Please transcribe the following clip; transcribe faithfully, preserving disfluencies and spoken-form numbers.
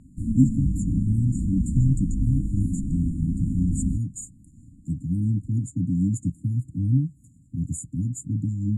Defense allows for ten to twenty players on all sides. The ground plates would be used to craft armor, while the spikes would be used